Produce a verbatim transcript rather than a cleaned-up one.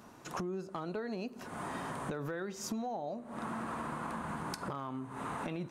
screws underneath. They're very small, um, and it